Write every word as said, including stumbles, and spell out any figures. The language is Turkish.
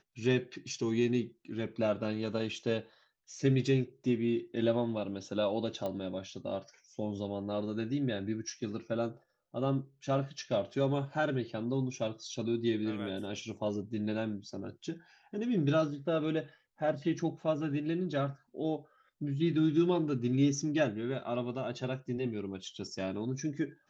Rap işte o yeni raplerden ya da işte Sammy Cenk diye bir eleman var mesela. O da çalmaya başladı artık son zamanlarda, dediğim yani bir buçuk yıldır falan adam şarkı çıkartıyor ama her mekanda onun şarkısı çalıyor diyebilirim yani. Evet. Aşırı fazla dinlenen bir sanatçı. Ya ne bileyim, birazcık daha böyle her şey çok fazla dinlenince artık o müziği duyduğum anda dinleyesim gelmiyor ve arabada açarak dinlemiyorum açıkçası yani onu, çünkü